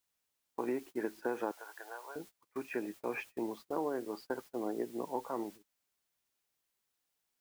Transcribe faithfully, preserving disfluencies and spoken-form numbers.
Powieki rycerza drgnęły, uczucie litości musnęło jego serce na jedno okamgnięcie.